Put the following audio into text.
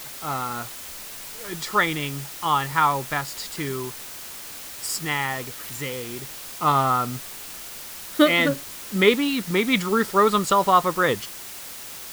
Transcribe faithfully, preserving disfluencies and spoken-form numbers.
uh, training on how best to snag Zaid. Um, and maybe maybe Drew throws himself off a bridge.